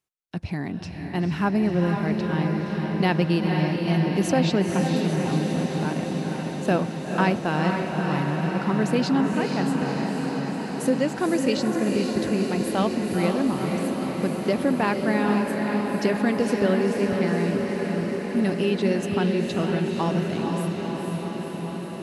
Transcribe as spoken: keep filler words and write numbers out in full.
a parent, and I'm having a really hard time navigating it and especially processing my own thoughts about it. So I thought, why not have a conversation on the podcast about it? So this conversation is going to be between myself and three other moms with different backgrounds, different disabilities they parent, you know, ages, quantity of children, all the things.